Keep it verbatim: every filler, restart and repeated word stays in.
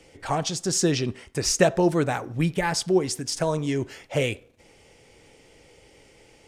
conscious decision to step over that weak ass voice that's telling you, hey,